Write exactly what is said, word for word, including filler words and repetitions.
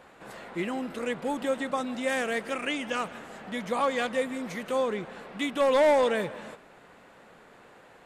In un tripudio di bandiere, grida di gioia dei vincitori, di dolore,